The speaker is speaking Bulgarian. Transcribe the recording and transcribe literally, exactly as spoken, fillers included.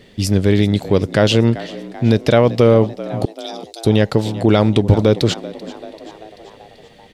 изневерили никога, да кажем, не трябва да го до някакъв голям добродетел.